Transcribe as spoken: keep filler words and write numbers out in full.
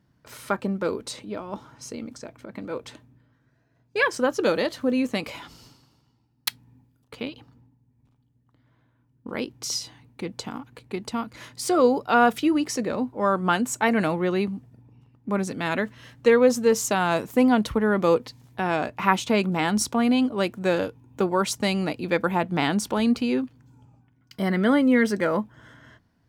fucking boat, y'all. Same exact fucking boat. Yeah, so that's about it. What do you think? Okay. Right. Good talk. Good talk. So uh, a few weeks ago, or months, I don't know, really, what does it matter? There was this uh, thing on Twitter about uh, hashtag mansplaining, like the, the worst thing that you've ever had mansplained to you. And a million years ago,